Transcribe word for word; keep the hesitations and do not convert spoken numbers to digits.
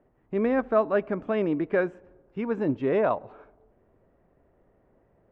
He may have felt like complaining because he was in jail.